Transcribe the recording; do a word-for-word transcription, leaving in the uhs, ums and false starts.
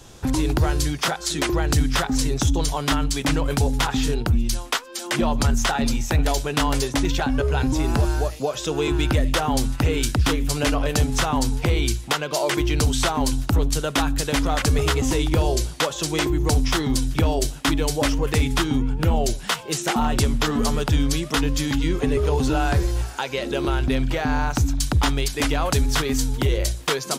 In brand new tracksuit, brand new tracks in, stunt on man with nothing but passion. Yard man styly, send out bananas, dish out the planting. Watch, watch the way we get down, hey, straight from the Nottingham town. Hey, man I got original sound, front to the back of the crowd, let me hear you say yo. Watch the way we roll true, yo, we don't watch what they do, no. It's the Iron Brew, I'ma do me, brother do you. And it goes like, I get the man them gassed, I make the gal them twist, yeah. First time